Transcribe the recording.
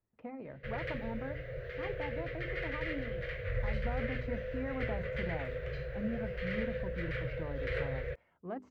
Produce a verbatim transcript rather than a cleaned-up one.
Carrier. Welcome, Amber. Hi, Bevel. Thank you for having me. I love that you're here with us today, and you have a beautiful, beautiful story to tell us. Let's